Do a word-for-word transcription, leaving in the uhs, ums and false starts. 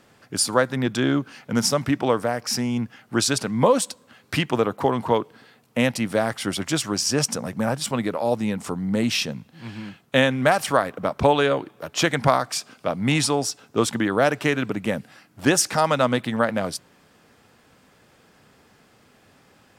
It's the right thing to do. And then some people are vaccine resistant. Most people that are quote unquote anti-vaxxers are just resistant. Like, man, I just want to get all the information. Mm-hmm. And Matt's right about polio, about chickenpox, about measles. Those can be eradicated. But again, this comment I'm making right now is